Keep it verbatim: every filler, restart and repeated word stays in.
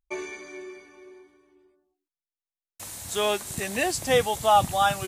So in this tabletop line, we